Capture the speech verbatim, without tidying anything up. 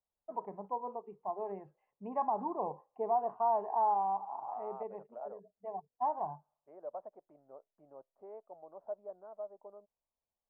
porque no todos los dictadores. Mira Maduro, que va a dejar a, a ah, Venezuela claro. devastada. Sí, lo que pasa es que Pino, Pinochet, como no sabía nada de economía,